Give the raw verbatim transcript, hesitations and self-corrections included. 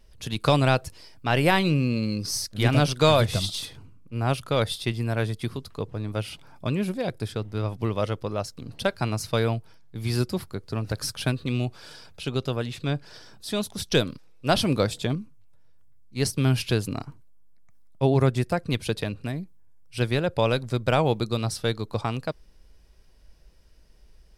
czyli Konrad Mariański, a nasz gość, witam. nasz gość siedzi na razie cichutko, ponieważ on już wie, jak to się odbywa w Bulwarze Podlaskim. Czeka na swoją wizytówkę, którą tak skrzętnie mu przygotowaliśmy, w związku z czym naszym gościem jest mężczyzna o urodzie tak nieprzeciętnej, że wiele Polek wybrałoby go na swojego kochanka.